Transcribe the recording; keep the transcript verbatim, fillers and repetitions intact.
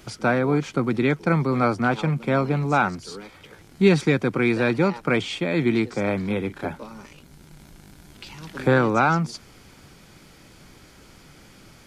настаивают, чтобы директором был назначен Келвин Ланс. Если это произойдет, прощай, Великая Америка. Кэл Ланс